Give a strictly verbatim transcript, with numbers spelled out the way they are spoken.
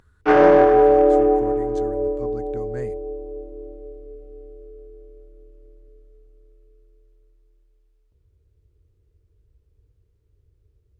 Recordings are in the public domain.